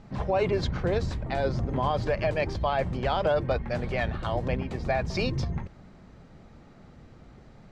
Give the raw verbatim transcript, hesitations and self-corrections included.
quite as crisp as the Mazda M X five Miata, but then again, how many does that seat?